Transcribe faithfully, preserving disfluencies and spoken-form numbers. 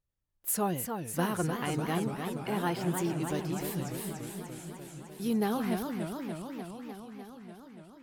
Zoll, Wareneingang erreichen Sie über die fünf. You now have